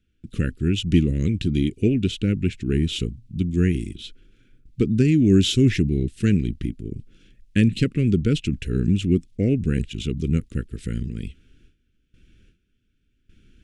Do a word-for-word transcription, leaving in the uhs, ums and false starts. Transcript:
Crackers belonged to the old-established race of the Greys, but they were sociable, friendly people, and kept on the best of terms with all branches of the Nutcracker family.